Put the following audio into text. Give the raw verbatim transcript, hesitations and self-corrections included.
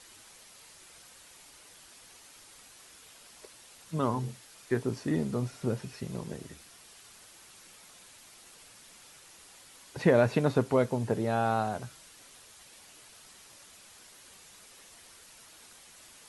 No, si es así, entonces el asesino me... Sí, el asesino se puede counterear.